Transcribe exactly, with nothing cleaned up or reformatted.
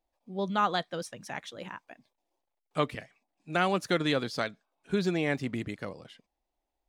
will not let those things actually happen. Okay. Now let's go to the other side. Who's in the anti-B B coalition?